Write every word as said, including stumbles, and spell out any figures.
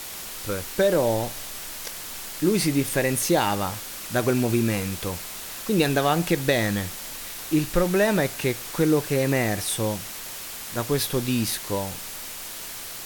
però lui si differenziava da quel movimento, quindi andava anche bene. Il problema è che quello che è emerso da questo disco